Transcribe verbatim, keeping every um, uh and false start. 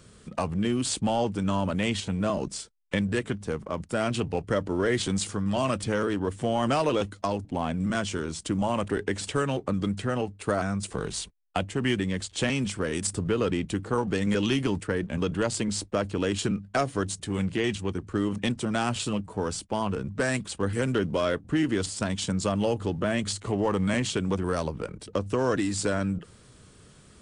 of new small denomination notes, indicative of tangible preparations for monetary reform. Alalik outlined measures to monitor external and internal transfers, attributing exchange rate stability to curbing illegal trade and addressing speculation. Efforts to engage with approved international correspondent banks were hindered by previous sanctions on local banks' coordination with relevant authorities and